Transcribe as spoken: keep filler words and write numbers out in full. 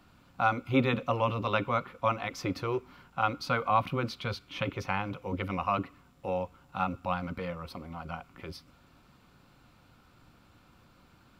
Um, he did a lot of the legwork on X C Tool, um, so afterwards just shake his hand or give him a hug or um, buy him a beer or something like that, because